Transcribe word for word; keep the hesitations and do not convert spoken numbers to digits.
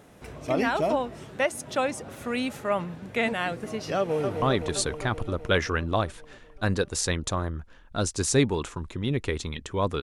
Genau, best choice free from. Genau, das ist deprived of so capital a pleasure in life, and at the same time, as disabled from communicating it to others.